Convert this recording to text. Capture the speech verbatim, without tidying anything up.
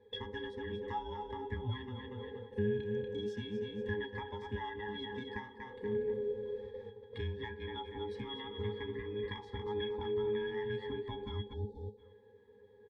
Ya tenés el listado, qué bueno. Y sí, tenés capacidad analítica, que es la que más funciona. Por ejemplo, en mi caso, a mí cuando me elige un poco